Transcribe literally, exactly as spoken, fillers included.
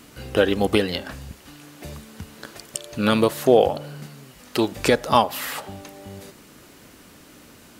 dari mobilnya. Number four, to get off.